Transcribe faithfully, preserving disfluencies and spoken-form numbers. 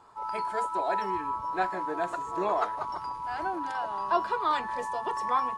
Hey, Crystal, I didn't mean to knock on Vanessa's door. I don't know. Oh, come on, Crystal. What's wrong with